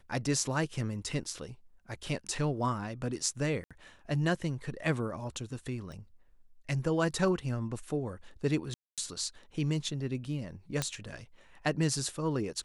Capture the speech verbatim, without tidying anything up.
I dislike him intensely. I can't tell why, but it's there, and nothing could ever alter the feeling. And though I told him before that it was useless, he mentioned it again yesterday at Missus Folliot's